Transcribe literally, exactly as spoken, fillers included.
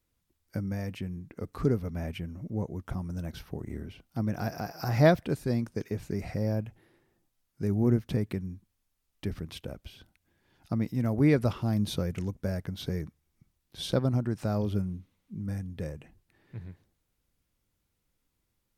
imagined or could have imagined what would come in the next four years. I mean, I, I have to think that if they had, they would have taken different steps. I mean, you know, we have the hindsight to look back and say seven hundred thousand men dead. Mm-hmm.